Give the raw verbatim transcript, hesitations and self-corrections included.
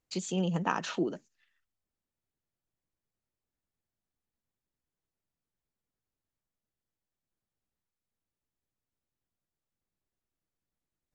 是心里很打怵的。